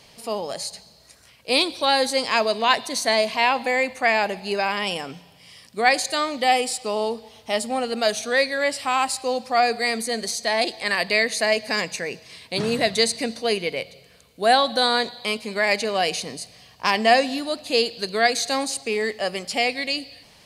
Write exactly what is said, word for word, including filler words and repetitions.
fullest. In closing, I would like to say how very proud of you I am. Greystone Day School has one of the most rigorous high school programs in the state, and I dare say country, and you have just completed it. Well done and congratulations. I know you will keep the Greystone spirit of integrity,